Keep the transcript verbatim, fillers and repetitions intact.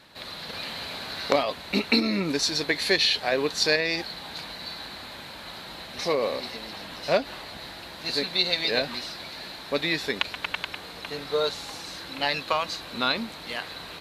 Well, this is a big fish. I would say. Huh? Huh? This will be heavier yeah. than this. What do you think? It goes nine pounds. Nine? Yeah.